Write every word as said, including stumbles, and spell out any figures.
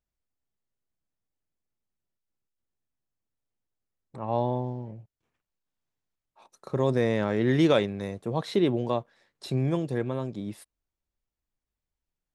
아, 그러네. 아, 일리가 있네. 좀 확실히 뭔가 증명될 만한 게 있어.